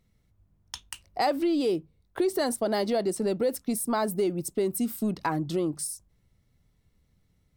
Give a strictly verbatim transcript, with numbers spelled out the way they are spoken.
Every year, Christians for Nigeria dey celebrate Christmas Day with plenty food and drinks.